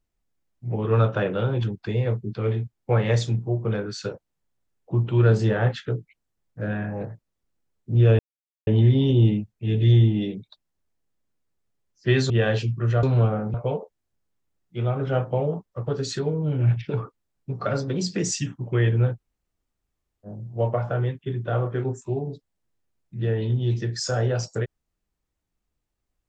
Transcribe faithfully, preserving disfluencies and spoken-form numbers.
morou na Tailândia um tempo, então ele conhece um pouco, né, dessa cultura asiática. E aí ele fez uma viagem para o Japão, e lá no Japão aconteceu um, um caso bem específico com ele, né? O apartamento que ele estava pegou fogo, e aí ele teve que sair às pressas